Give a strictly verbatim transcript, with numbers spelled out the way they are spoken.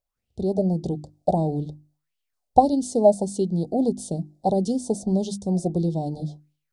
Преданный друг Рауль. Парень с села соседней улицы родился с множеством заболеваний.